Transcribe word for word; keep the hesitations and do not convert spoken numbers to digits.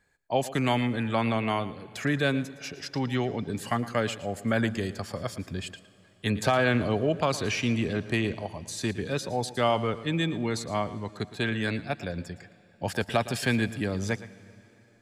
aufgenommen in Londoner Trident Studio und in Frankreich auf Maligator veröffentlicht. In Teilen Europas erschien die L P auch als C B S-Ausgabe, in den U S A über Cotillion Atlantic. Auf der Platte findet ihr sechs